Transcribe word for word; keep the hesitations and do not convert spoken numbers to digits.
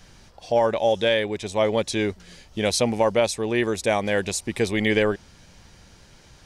hard all day, which is why we went to, you know, some of our best relievers down there, just because we knew they were